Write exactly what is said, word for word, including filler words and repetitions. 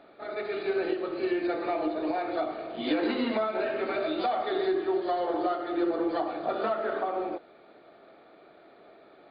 किसी नहीं बल्कि एक अपना मुसलमान का यही ईमान है कि मैं अल्लाह के लिए जीऊंगा और अल्लाह के लिए मरूंगा, अल्लाह के कानून